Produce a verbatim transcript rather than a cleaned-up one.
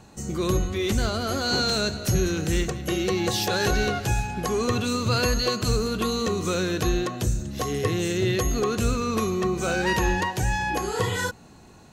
गोपीनाथ हे ईश्वर गुरुवर गुरुवर हे गुरुवर।